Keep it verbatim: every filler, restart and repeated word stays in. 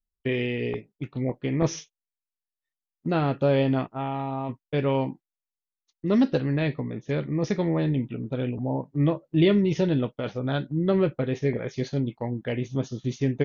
eh, y como que no, s- no, todavía no, ah, pero no me termina de convencer, no sé cómo vayan a implementar el humor, no, Liam Neeson en lo personal no me parece gracioso ni con carisma suficiente